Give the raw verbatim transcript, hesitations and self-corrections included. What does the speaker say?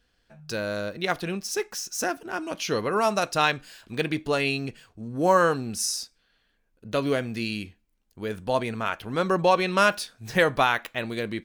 Uh, in the afternoon, six, seven, I'm not sure, but around that time, I'm going to be playing Worms W M D with Bobby and Matt. Remember Bobby and Matt? They're back, and we're going to be